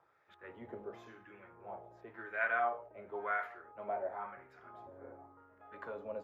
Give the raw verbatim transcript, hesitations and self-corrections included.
that you can pursue doing once. Figure that out and go after it, no matter how many times you fail. Because when it's